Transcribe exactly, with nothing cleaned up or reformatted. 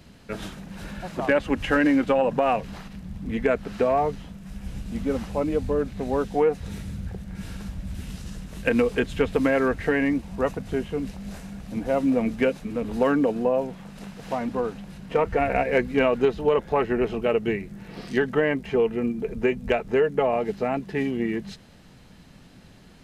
But that's what training is all about. You got the dogs, you get them plenty of birds to work with, and it's just a matter of training, repetition, and having them get and learn to love to find birds. Chuck, I, I, you know, this what a pleasure this has got to be. Your grandchildren, they got their dog. It's on T V. It's